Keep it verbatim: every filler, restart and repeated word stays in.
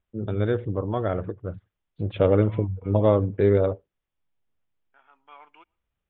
انا ليه في البرمجة على فكرة. انت شغالين في البرمجة بايه بقى؟